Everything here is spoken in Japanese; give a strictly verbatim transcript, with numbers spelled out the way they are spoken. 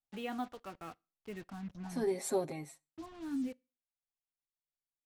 リアナとかが出る感じなんですか？そうです、そうです。そうなんです。